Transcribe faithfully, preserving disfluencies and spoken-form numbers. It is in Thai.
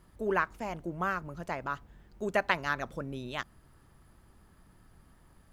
กูรักแฟนกูมากมึงเข้าใจปะกูจะแต่งงานกับคนนี้อ่ะ